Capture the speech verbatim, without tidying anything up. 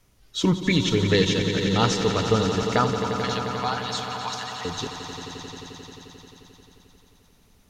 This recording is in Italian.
Sul Picio, invece, rimasto padrone del campo, voglio approvare le sue proposte di legge.